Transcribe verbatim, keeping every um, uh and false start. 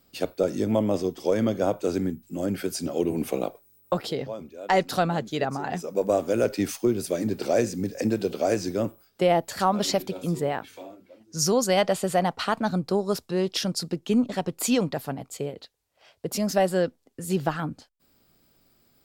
Ich habe da irgendwann mal so Träume gehabt, dass ich mit neunundvierzig einen Autounfall habe. Okay, Träumt, ja, Albträume hat jeder mal. Das aber war relativ früh, das war Ende dreißig, mit Ende der dreißiger. Der Traum beschäftigt ihn sehr. So sehr, dass er seiner Partnerin Doris Bild schon zu Beginn ihrer Beziehung davon erzählt. Beziehungsweise sie warnt.